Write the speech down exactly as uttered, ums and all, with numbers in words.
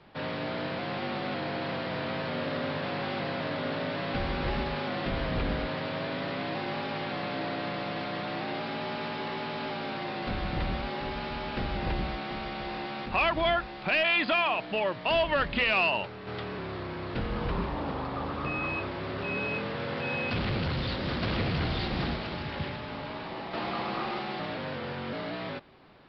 Hard work pays off for Overkill.